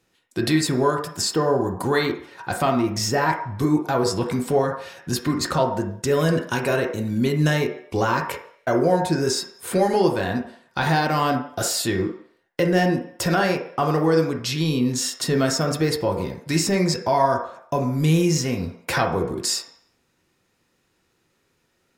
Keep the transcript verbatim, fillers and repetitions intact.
The dudes who worked at the store were great. I found the exact boot I was looking for. This boot is called the Dylan. I got it in midnight black. I wore them to this formal event. I had on a suit. And then tonight, I'm going to wear them with jeans to my son's baseball game. These things are amazing cowboy boots.